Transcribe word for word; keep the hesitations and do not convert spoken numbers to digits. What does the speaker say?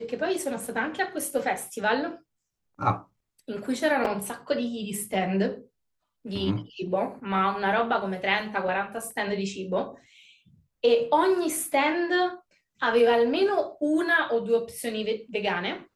perché poi sono stata anche a questo festival Ah, in cui c'erano un sacco di, di stand di, di mhm. cibo, ma una roba come trenta quaranta stand di cibo, e ogni stand aveva almeno una o due opzioni ve- vegane